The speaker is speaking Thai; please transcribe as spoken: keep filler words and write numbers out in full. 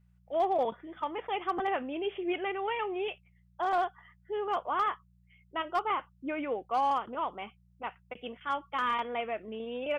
โอ้โหคือเขาไม่เคยทำอะไรแบบนี้ในชีวิตเลยนะเว้ยตรงนี้เออคือแบบว่านางก็แบบอยู่ๆก็นึกออกไหมแบบไปกินข้าวกันอะไรแบบนี้